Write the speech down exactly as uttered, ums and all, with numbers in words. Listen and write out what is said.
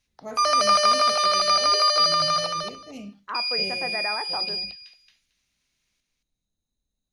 Você vê, na Polícia Federal eles têm, a maioria tem. A Polícia é, Federal é top. É,